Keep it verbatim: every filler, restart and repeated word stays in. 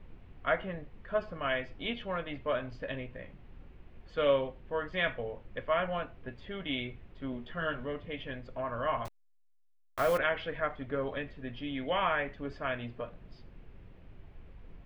I can customize each one of these buttons to anything. So, for example, if I want the two D to turn rotations on or off, I would actually have to go into the G U I to assign these buttons.